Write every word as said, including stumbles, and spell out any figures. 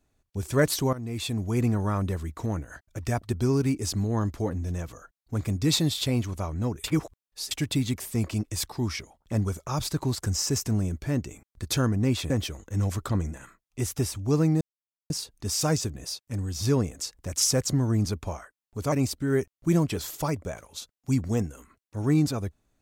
With threats to our nation waiting around every corner, adaptability is more important than ever. When conditions change without notice, strategic thinking is crucial. And with obstacles consistently impending, determination is essential in overcoming them. It's this willingness, decisiveness, and resilience that sets Marines apart. With fighting spirit, we don't just fight battles, we win them. Marines are the